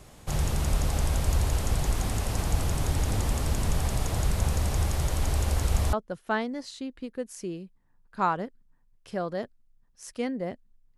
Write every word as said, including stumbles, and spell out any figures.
The finest sheep he could see, caught it, killed it, skinned it,